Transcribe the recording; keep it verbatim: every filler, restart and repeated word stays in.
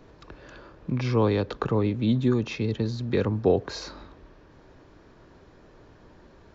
джой открой видео через сбербокс